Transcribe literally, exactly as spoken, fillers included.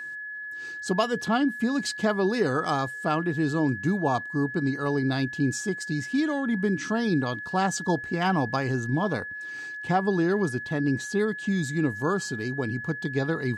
So by the time Felix Cavaliere uh, founded his own doo-wop group in the early nineteen sixties, he had already been trained on classical piano by his mother. Cavaliere was attending Syracuse University when he put together a